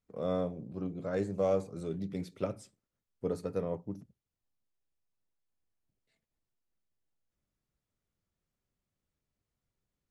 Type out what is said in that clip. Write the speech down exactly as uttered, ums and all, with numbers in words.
äh, wo du reisen warst, also Lieblingsplatz, wo das Wetter dann auch gut war?